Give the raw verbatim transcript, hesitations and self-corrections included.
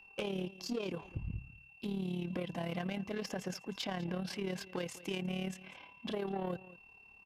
eh, quiero, y verdaderamente lo estás escuchando, si después tienes rebote